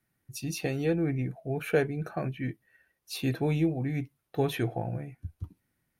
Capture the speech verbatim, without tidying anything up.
及前耶律李胡率兵抗拒，企图以武力夺取皇位。